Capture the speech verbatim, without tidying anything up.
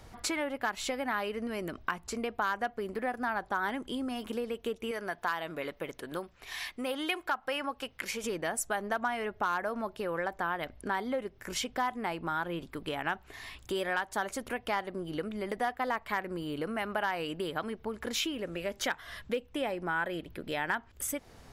അച്ഛൻ ഒരു കർഷകനായിരുന്നുവെന്നും അച്ഛന്റെ പാത പിന്തുടർന്നാണ് താനും ഈ മേഖലയിലേക്ക് എത്തിയതെന്ന് താരം വെളിപ്പെടുത്തുന്നു. നെല്ലും കപ്പയും ഒക്കെ കൃഷി ചെയ്ത് സ്വന്തമായ ഒരു പാടവും ഒക്കെ ഉള്ള താരം നല്ലൊരു കൃഷിക്കാരനായി മാറിയിരിക്കുകയാണ്. കേരള ചലച്ചിത്ര അക്കാദമിയിലും ലളിതകലാ അക്കാദമിയിലും മെമ്പറായ ഇദ്ദേഹം ഇപ്പോൾ കൃഷിയിലും മികച്ച വ്യക്തിയായി മാറിയിരിക്കുകയാണ്.